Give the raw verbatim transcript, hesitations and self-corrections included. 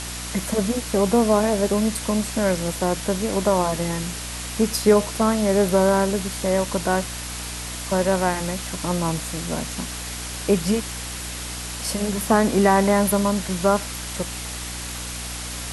E tabii ki o da var. Evet, onu hiç konuşmuyoruz mesela. Tabii o da var yani. Hiç yoktan yere zararlı bir şeye o kadar para vermek çok anlamsız zaten. Eci, şimdi sen ilerleyen zamanda zaaf çok